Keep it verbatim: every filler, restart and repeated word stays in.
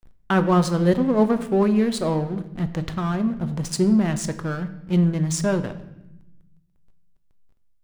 I was a little over four years old at the time of the Sioux Massacre in Minnesota.